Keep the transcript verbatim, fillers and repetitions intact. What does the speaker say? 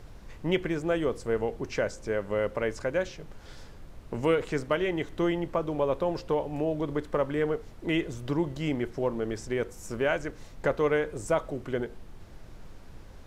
не признает своего участия в происходящем. В Хизбалле никто и не подумал о том, что могут быть проблемы и с другими формами средств связи, которые закуплены